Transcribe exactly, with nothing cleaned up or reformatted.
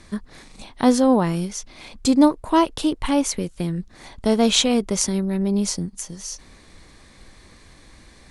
as always, did not quite keep pace with them, though they shared the same reminiscences.